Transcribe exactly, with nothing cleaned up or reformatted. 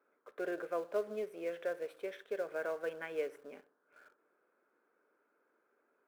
który gwałtownie zjeżdża ze ścieżki rowerowej na jezdnię.